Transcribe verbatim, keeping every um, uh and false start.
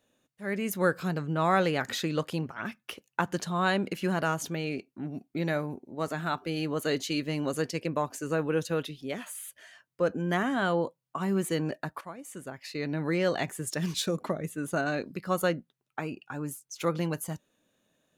thirties were kind of gnarly, actually, looking back. At the time, if you had asked me, w- you know, was I happy? Was I achieving? Was I ticking boxes? I would have told you yes. But now I was in a crisis, actually, in a real existential crisis, uh, because I, I, I was struggling with set